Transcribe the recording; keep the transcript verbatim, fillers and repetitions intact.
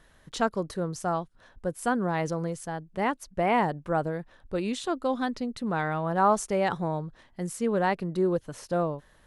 chuckled to himself, but Sunrise only said, "That's bad, brother, but you shall go hunting tomorrow, and I'll stay at home and see what I can do with the stove."